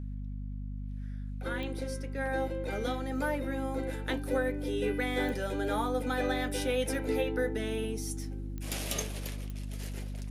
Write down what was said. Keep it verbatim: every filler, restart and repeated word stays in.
I'm just a girl, alone in my room. I'm quirky, random, and all of my lampshades are paper-based.